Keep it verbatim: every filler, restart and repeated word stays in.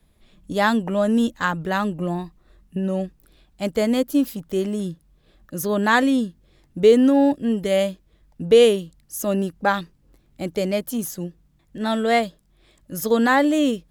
Yanglɔn ni ablangglɔn nu ɛntɛnɛti fiteli nzonali benu ndɛ be sɔnikpa ɛntɛnɛti su nalɔɛ nzonali